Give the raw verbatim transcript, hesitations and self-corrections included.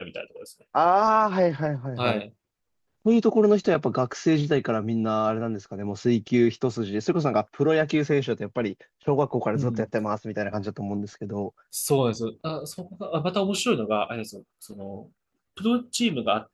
みたいなところですね。ああ、はいはいはいはい。はい。そういうところの人はやっぱ学生時代からみんなあれなんですかね、もう水球一筋で、それこそなんかプロ野球選手だとやっぱり小学校からずっとやっうん。てますみたいな感じだと思うんですけど、そうなんですよ。あ、そこが、あまた面白いのが、あれですよ、その、プロチームがあっ